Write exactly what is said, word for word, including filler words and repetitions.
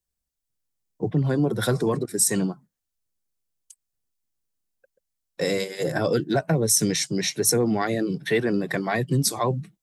اوبنهايمر دخلته برضه في السينما. أه هقول لا، بس مش مش لسبب معين غير ان كان معايا اتنين صحاب